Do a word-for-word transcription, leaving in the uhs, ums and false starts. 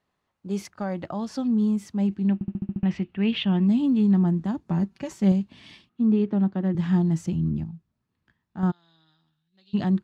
Discard also means may pinupunta na situation na hindi naman dapat kasi hindi ito nakatadhana sa inyo. Ah, naging